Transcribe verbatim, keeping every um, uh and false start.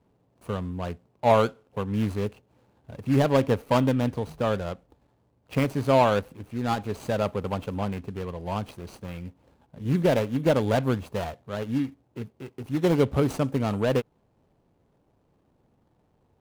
from like art or music, uh, if you have like a fundamental startup, chances are, if, if you're not just set up with a bunch of money to be able to launch this thing, uh, you've got to you've got to leverage that, right? You if if you're going to go post something on Reddit,